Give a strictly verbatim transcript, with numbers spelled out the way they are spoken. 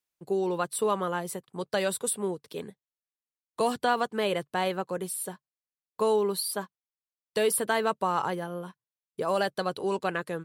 kuuluvat suomalaiset, mutta joskus muutkin, kohtaavat meidät päiväkodissa, koulussa, töissä tai vapaa-ajalla ja olettavat ulkonäkön